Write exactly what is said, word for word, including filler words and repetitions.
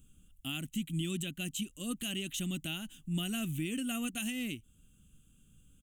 आर्थिक नियोजकाची अकार्यक्षमता मला वेड लावत आहे.